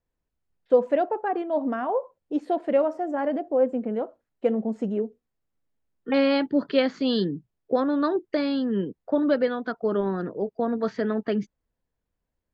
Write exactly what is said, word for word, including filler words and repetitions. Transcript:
Sofreu para parir normal e sofreu a cesárea depois, entendeu? Porque não conseguiu. É porque assim, quando não tem, quando o bebê não tá corona, ou quando você não tem